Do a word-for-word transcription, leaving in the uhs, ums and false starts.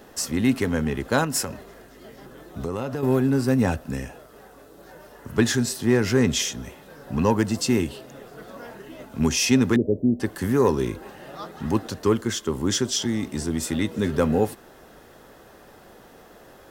с великим американцем была довольно занятная. В большинстве женщины, много детей. Мужчины были какие-то квелые, будто только что вышедшие из увеселительных домов.